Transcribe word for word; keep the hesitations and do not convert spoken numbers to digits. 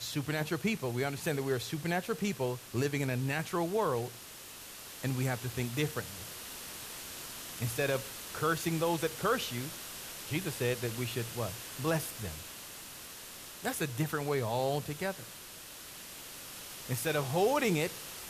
supernatural people. We understand that we are supernatural people living in a natural world, and we have to think differently. Instead of cursing those that curse you, Jesus said that we should what? Bless them. That's a different way altogether. Instead of holding it